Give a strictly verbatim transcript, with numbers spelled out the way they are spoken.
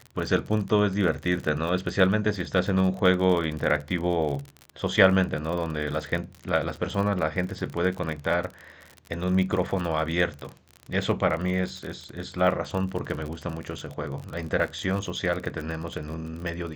pues el punto es divertirte, ¿no? Especialmente si estás en un juego interactivo socialmente, ¿no? Donde las, gen- la- las personas, la gente se puede conectar en un micrófono abierto. Y eso para mí es, es, es la razón por que me gusta mucho ese juego, la interacción social que tenemos en un medio